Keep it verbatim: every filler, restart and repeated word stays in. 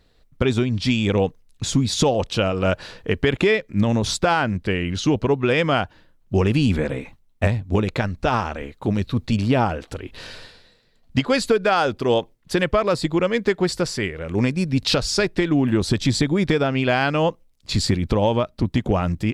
preso in giro sui social, e perché nonostante il suo problema vuole vivere, eh? vuole cantare come tutti gli altri. Di questo e d'altro se ne parla sicuramente questa sera, lunedì diciassette luglio. Se ci seguite da Milano, ci si ritrova tutti quanti